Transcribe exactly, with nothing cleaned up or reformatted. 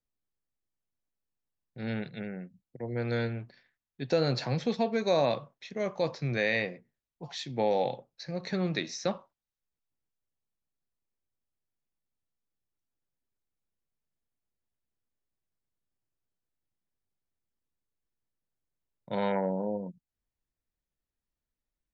음, 음. 그러면은 일단은 장소 섭외가 필요할 것 같은데 혹시 뭐 생각해 놓은 데 있어? 어,